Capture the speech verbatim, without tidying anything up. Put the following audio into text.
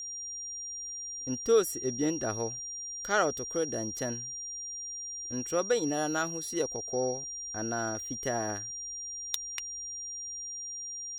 Ntoosi ebien da hɔ. Carrot kor da nkyɛn. Ntorɔba nyinaa n'ahosu yɛ kɔkɔɔ anaa fitaa.